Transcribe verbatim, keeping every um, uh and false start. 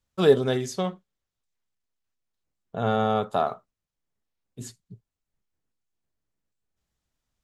Brasileiro, não é isso? Ah, tá. Es-